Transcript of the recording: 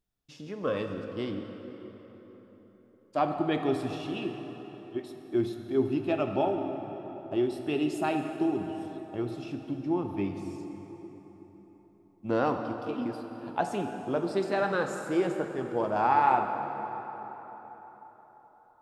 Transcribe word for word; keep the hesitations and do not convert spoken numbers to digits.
Assisti demais, e aí? Sabe como é que eu assisti? Eu, eu, eu vi que era bom, aí eu esperei sair todos, aí eu assisti tudo de uma vez. Não, o que, que é isso? Assim, eu não sei se era na sexta temporada.